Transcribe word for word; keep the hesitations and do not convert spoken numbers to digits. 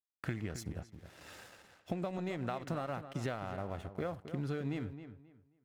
글귀였습니다. 홍당무님, 나부터 나를 아끼자라고 하셨고요. 김소연님,